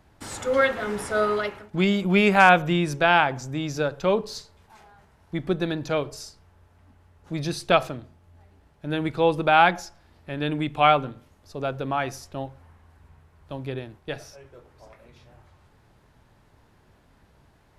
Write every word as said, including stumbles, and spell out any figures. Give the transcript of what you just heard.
Store them so like... We, we have these bags, these uh, totes. We put them in totes. We just stuff them. And then we close the bags and then we pile them so that the mice don't, don't get in. Yes?